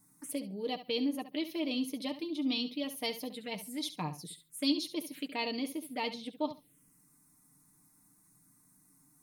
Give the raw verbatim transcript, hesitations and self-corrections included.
assegura apenas a preferência de atendimento e acesso a diversos espaços, sem especificar a necessidade de portão.